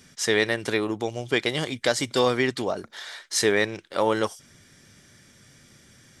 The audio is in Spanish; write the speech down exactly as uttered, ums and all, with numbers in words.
Se ven entre grupos muy pequeños y casi todo es virtual. Se ven o en los